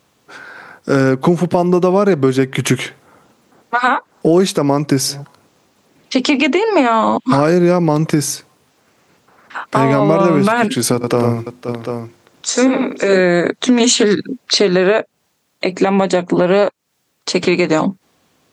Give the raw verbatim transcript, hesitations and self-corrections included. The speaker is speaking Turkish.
Ee, Kung Fu Panda'da var ya böcek küçük. Aha. O işte mantis. Çekirge değil mi ya? Hayır ya mantis. Peygamber Aa, de böcek ben... küçük zaten. Tamam, tamam, tamam. Tüm, e, tüm yeşil şeyleri, eklem bacakları çekirge diyorum.